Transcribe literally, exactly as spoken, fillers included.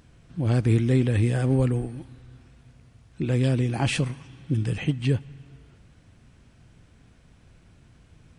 وهذه الليلة هي أول ليالي العشر من ذي الحجة،